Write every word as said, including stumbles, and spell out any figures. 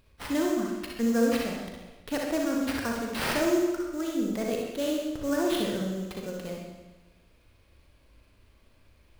Snow White and Rosebud kept their mother's cottage so clean that it gave pleasure only to look in.